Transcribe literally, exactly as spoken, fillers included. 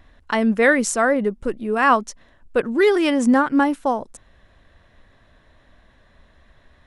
I am very sorry to put you out, but really it is not my fault.